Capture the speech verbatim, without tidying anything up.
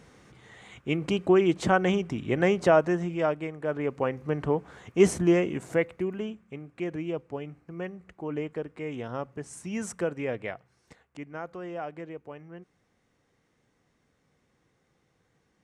इनकी कोई इच्छा नहीं थी, ये नहीं चाहते थे कि आगे इनका रीअपॉइंटमेंट हो, इसलिए इफ़ेक्टिवली इनके रीअपॉइंटमेंट को लेकर के यहाँ पे सीज कर दिया गया कि ना तो ये आगे रीअपॉइंटमेंट